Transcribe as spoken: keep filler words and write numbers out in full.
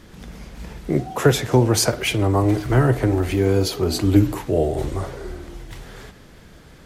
Critical reception among American reviewers was lukewarm.